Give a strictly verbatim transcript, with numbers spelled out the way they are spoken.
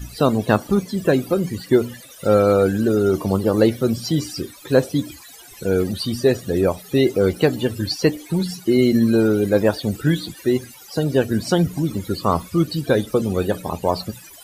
C'est donc un petit iPhone puisque euh, le comment dire l'iPhone six classique euh, ou six S d'ailleurs fait euh, quatre virgule sept pouces et le, la version Plus fait cinq virgule cinq pouces, donc ce sera un petit iPhone on va dire par rapport à ce qu'on